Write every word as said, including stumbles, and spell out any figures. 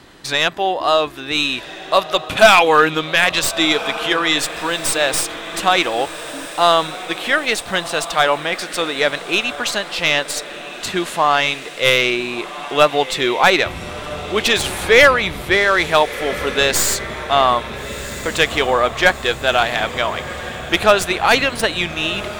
Example of the of the power and the majesty of the Curious Princess title. Um, the Curious Princess title makes it so that you have an eighty percent chance to find a level two item, which is very, very helpful for this um, particular objective that I have going. Because the items that you need